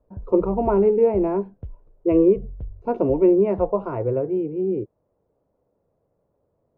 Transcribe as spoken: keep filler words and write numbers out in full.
คนเขาก็มาเรื่อยๆนะอย่างนี้ถ้าสมมติเป็นอย่างเงี้ยเขาก็หายไปแล้วดิพี่